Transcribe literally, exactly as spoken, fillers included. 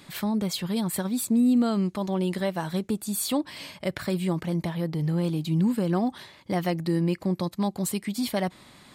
afin d'assurer un service minimum pendant les grèves à répétition prévues en pleine période de Noël et du Nouvel An. La vague de mécontentement consécutif à la